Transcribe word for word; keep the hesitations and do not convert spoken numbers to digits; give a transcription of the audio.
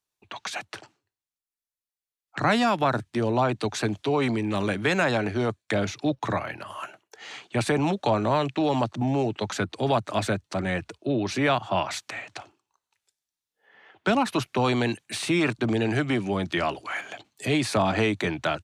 Rajavartiolaitoksen toiminnalle Venäjän hyökkäys Ukrainaan ja sen mukanaan tuomat muutokset ovat asettaneet uusia haasteita. Pelastustoimen siirtyminen hyvinvointialueelle ei saa heikentää